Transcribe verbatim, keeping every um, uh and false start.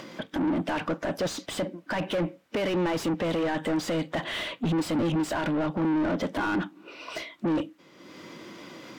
tarkoittaa, että jos se kaikkein perimmäisin periaate on se, että ihmisen ihmisarvoa kunnioitetaan, niin